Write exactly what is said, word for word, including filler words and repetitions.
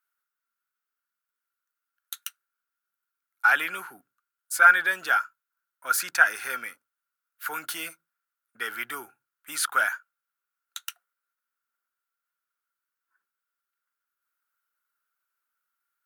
Ali Nuhu, Sani Danja, Osita Eheme, Funky, Davido, P-Square.